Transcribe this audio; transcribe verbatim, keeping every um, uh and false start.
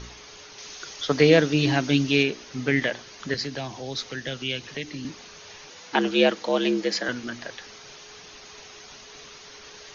So there we having a builder. This is the host builder we are creating, and we are calling this run method.